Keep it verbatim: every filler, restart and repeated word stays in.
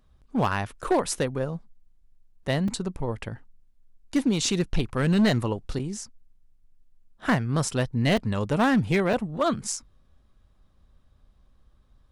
"Why, of course they will." Then to the porter, "Give me a sheet of paper and an envelope, please. I must let Ned know that I am here at once."